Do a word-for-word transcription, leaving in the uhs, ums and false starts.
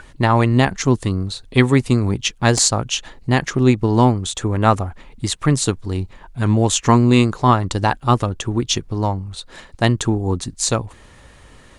Now in natural things, everything which, as such, naturally belongs to another is principally and more strongly inclined to that other to which it belongs, than towards itself.